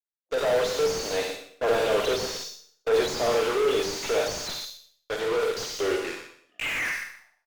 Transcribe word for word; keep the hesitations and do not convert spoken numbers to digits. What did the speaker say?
that I was listening, but I noticed that you sounded really stressed when you were exploding.